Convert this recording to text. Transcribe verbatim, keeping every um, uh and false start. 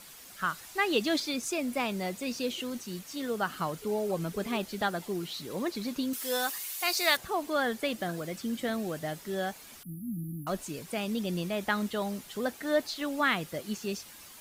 好，那也就是现在呢，这些书籍记录了好多我们不太知道的故事，我们只是听歌，但是呢，透过这本《我的青春我的歌》，了解在那个年代当中，除了歌之外的一些